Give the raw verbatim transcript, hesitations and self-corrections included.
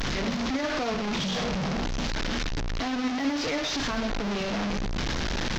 kleurcoders. Um, en als eerste gaan we proberen